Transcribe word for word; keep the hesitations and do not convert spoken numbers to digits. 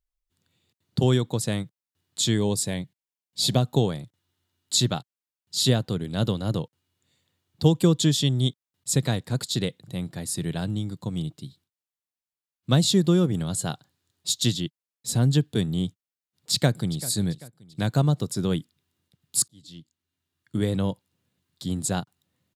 東横線、中央線、芝公園、千葉、シアトルなどなど、東京を中心に世界各地で展開するランニングコミュニティ。毎週土曜日の朝しちじさんじゅっぷんに近くに住む仲間と集い、築地、上野、銀座、